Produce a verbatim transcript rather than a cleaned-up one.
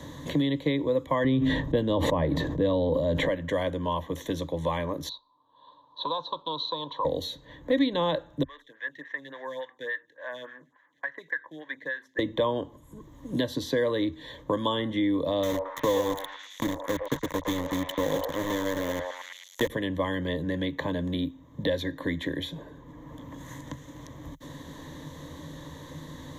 communicate with a party, then they'll fight. They'll uh, try to drive them off with physical violence. So that's hypnosantrals. Maybe not the most inventive thing in the world, but um, I think they're cool because they don't necessarily remind you of trolls who are typically being de-trolled, and they're in a different environment, and they make kind of neat desert creatures.